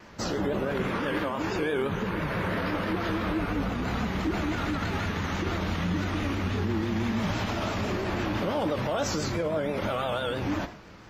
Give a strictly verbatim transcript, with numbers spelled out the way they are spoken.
Oh, the bus is going on.